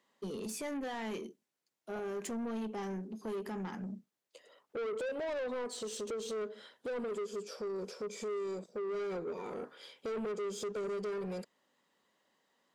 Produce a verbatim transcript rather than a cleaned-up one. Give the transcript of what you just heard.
你现在呃周末一般会干嘛呢？我周末的话，其实就是要么就是出出去户外玩，要么就是待在家里面